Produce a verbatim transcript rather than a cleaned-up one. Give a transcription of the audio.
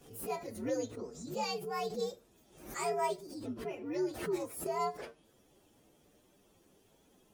Stuff is really cool. You guys like it? I like it. You can print really cool stuff.